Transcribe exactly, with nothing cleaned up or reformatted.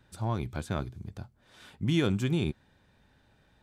상황이 발생하게 됩니다. 미 연준이